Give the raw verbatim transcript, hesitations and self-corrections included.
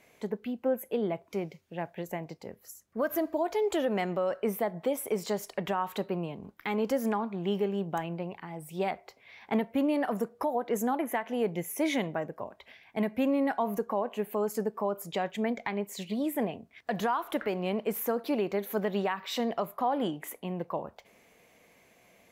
to the people's elected representatives. What's important to remember is that this is just a draft opinion and it is not legally binding as yet. An opinion of the court is not exactly a decision by the court. An opinion of the court refers to the court's judgment and its reasoning. A draft opinion is circulated for the reaction of colleagues in the court.